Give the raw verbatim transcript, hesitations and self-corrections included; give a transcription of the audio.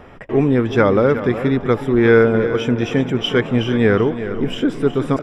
U mnie w dziale w tej chwili pracuje osiemdziesięciu trzech inżynierów i wszyscy to są